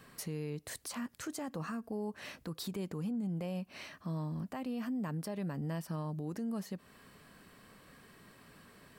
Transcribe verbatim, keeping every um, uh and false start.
것을 투자, 투자도 하고 또 기대도 했는데 어, 딸이 한 남자를 만나서 모든 것을